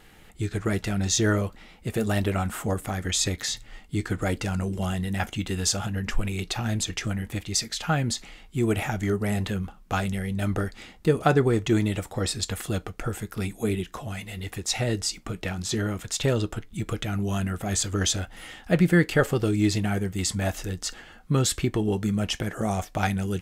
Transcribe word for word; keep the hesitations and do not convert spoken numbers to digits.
You could write down a zero. If it landed on four, five, or six, you could write down a one. And after you did this one hundred twenty-eight times or two hundred fifty-six times, you would have your random binary number. The other way of doing it, of course, is to flip a perfectly weighted coin. And if it's heads, you put down zero. If it's tails, you put, you put down one, or vice versa. I'd be very careful, though, using either of these methods. Most people will be much better off buying a